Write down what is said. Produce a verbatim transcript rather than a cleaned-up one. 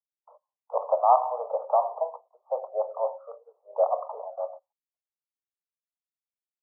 Doch danach wurde der Standpunkt des Verkehrsausschusses wieder abgeändert.